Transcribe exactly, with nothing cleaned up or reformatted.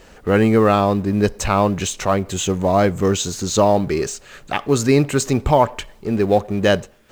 running around in the town just trying to survive versus the zombies. That was the interesting part in The Walking Dead.